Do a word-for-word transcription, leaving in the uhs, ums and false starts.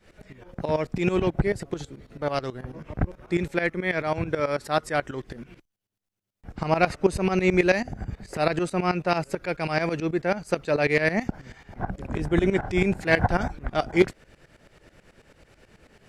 और तीनों लोग के सब कुछ बर्बाद हो गए हैं। तीन फ्लैट में अराउंड सात से आठ लोग थे। हमारा कुछ सामान नहीं मिला है, सारा जो सामान था आज तक का कमाया हुआ जो भी था सब चला गया है। इस बिल्डिंग में तीन फ्लैट था, एट